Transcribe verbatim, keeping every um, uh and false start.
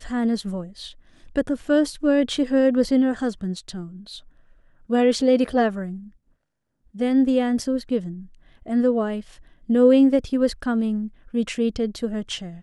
Hannah's voice, but the first word she heard was in her husband's tones. "Where is Lady Clavering?" Then the answer was given, and the wife, knowing that he was coming, retreated to her chair.